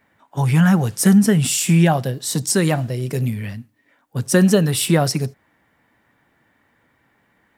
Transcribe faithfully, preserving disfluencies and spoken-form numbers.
哦，原来我真正需要的是这样的一个女人，我真正的需要是一个